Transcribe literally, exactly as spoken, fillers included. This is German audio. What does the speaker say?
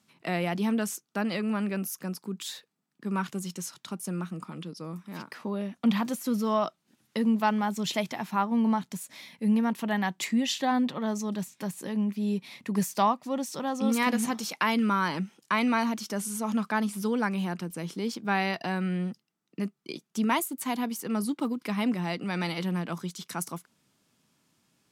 äh, ja, die haben das dann irgendwann ganz, ganz gut gemacht, dass ich das trotzdem machen konnte. So, ja. Cool. Und hattest du so irgendwann mal so schlechte Erfahrungen gemacht, dass irgendjemand vor deiner Tür stand oder so, dass, dass irgendwie du gestalkt wurdest oder so? Das ja, das hatte ich einmal. Einmal hatte ich das, das ist auch noch gar nicht so lange her tatsächlich, weil ähm, ne, die meiste Zeit habe ich es immer super gut geheim gehalten, weil meine Eltern halt auch richtig krass drauf